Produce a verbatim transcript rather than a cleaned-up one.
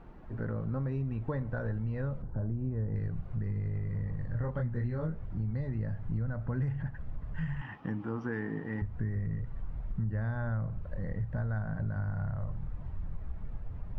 pero no me di ni cuenta del miedo. Salí de, de ropa interior y media y una polera. Entonces este ya eh, está la, la